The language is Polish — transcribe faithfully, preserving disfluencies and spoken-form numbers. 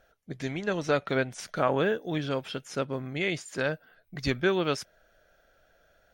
"Gdy minął zakręt skały, ujrzał przed sobą miejsce, gdzie był roz..."